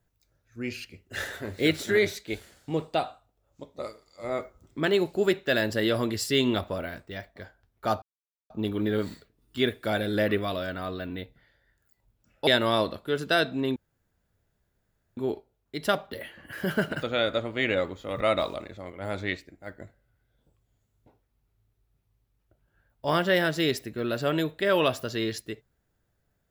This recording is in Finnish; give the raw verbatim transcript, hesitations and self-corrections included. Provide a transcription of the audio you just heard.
Riski. It's risky, mutta, mutta uh, mä niinku kuvittelen sen johonkin Singaporeen, tiedätkö? Kat, niinku niiden kirkkaiden ledivalojen alle, niin hieno auto. Kyllä se täytyy niinku, it's up there. Mutta se, tässä on video, kun se on radalla, niin se on kyllä ihan siistin näköinen. Onhan se ihan siisti kyllä, se on niinku keulasta siisti.